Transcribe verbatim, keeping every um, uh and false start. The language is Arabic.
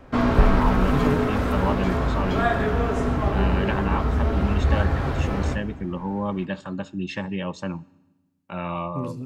آه، لا انا حابب ان أنا اشتغل تحت الشغل الثابت اللي هو بيدخل دخل شهري او سنوي. آه، بالظبط.